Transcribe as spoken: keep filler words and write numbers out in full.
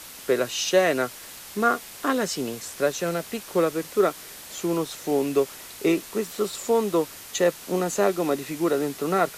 per la scena, ma alla sinistra c'è una piccola apertura su uno sfondo, e questo sfondo c'è una sagoma di figura dentro un arco.